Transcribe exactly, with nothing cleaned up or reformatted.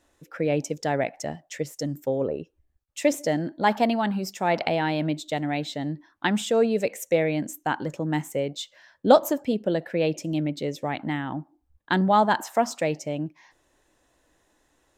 creative director Tristan Fawley. Tristan, like anyone who's tried A I image generation, I'm sure you've experienced that little message. Lots of people are creating images right now. And while that's frustrating,